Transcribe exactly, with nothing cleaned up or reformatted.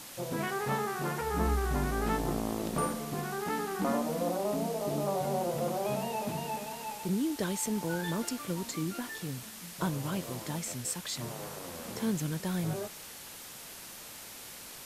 The new Dyson Ball Multi-Floor two Vacuum. Unrivaled Dyson suction. Turns on a dime.